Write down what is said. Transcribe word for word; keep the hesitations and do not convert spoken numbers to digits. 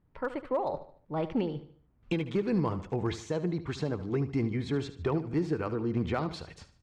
perfect role, like me. In a given month, over seventy percent of LinkedIn users don't visit other leading job sites.